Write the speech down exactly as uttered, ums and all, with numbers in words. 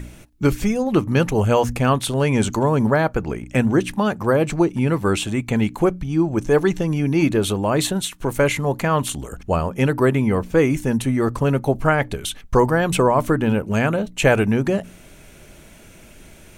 The field of mental health counseling is growing rapidly, and Richmont Graduate University can equip you with everything you need as a licensed professional counselor while integrating your faith into your clinical practice. Programs are offered in Atlanta, Chattanooga,